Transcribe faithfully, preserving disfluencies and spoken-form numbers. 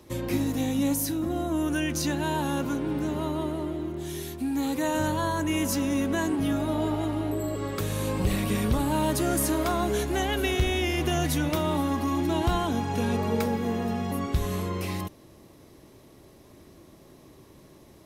그대의 손을 잡은 너 내가 아니지만요 내게 와줘서 날 믿어줘 고맙다고